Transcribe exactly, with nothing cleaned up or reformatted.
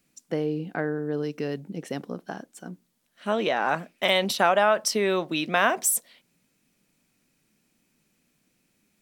they are a really good example of that. So hell yeah. And shout out to Weed Maps.